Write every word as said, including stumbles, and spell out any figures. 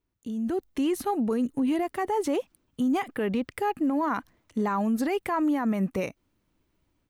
ᱤᱧ ᱫᱚ ᱛᱤᱥᱦᱚᱸ ᱵᱟᱹᱧ ᱩᱭᱦᱟᱹᱨ ᱟᱠᱟᱫᱟ ᱡᱮ ᱤᱧᱟᱹᱜ ᱠᱨᱮᱰᱤᱴ ᱠᱟᱨᱰ ᱱᱚᱶᱟ ᱞᱟᱣᱩᱧᱡ ᱨᱮᱭ ᱠᱟᱹᱢᱤᱭᱟ ᱢᱮᱱᱛᱮ !